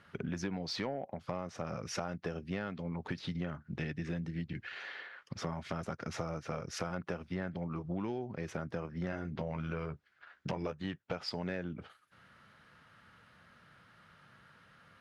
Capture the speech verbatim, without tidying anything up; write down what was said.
les émotions, enfin, ça, ça intervient dans le quotidien des, des individus. Ça, enfin, ça, ça, ça, ça intervient dans le boulot et ça intervient dans le, dans la vie personnelle.